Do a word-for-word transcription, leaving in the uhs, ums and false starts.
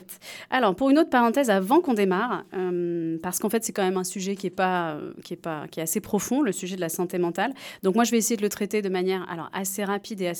Alors, pour une autre parenthèse, avant qu'on démarre, euh, parce qu'en fait, c'est quand même un sujet qui est, pas, qui, est pas, qui est assez profond, le sujet de la santé mentale. Donc, moi, je vais essayer de le traiter de manière alors, assez rapide et assez